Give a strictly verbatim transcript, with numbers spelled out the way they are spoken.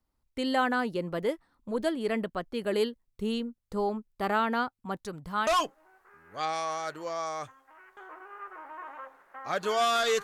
தில்லானா என்பது முதல் இரண்டு பத்திகளில் தீம், தோம், தரானா மற்றும் தான்.